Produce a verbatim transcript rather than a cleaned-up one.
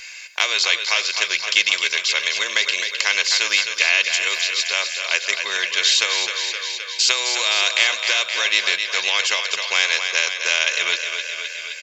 I was like positively giddy with it. I mean, we were making kind of silly dad jokes and stuff. I think we were just so so uh, amped up, ready to, to launch off the planet that uh, it was